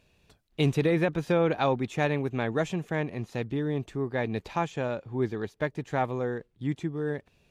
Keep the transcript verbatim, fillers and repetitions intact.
In today's episode, I will be chatting with my Russian friend and Siberian tour guide Natasha, who is a respected traveler, YouTuber,